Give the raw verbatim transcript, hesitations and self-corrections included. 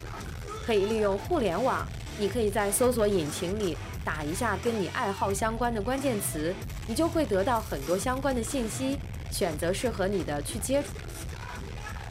可以利用互联网，你可以在搜索引擎里打一下跟你爱好相关的关键词，你就会得到很多相关的信息，选择适合你的去接触。